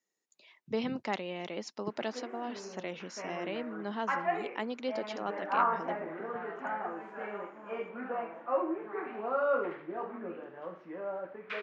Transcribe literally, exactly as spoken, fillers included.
Během kariéry spolupracovala s režiséry mnoha zemí a někdy točila také v Hollywoodu.